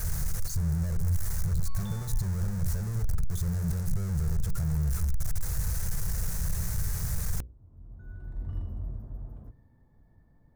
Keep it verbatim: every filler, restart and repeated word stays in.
Sin embargo, los escándalos tuvieron notable repercusiones dentro del derecho canónico.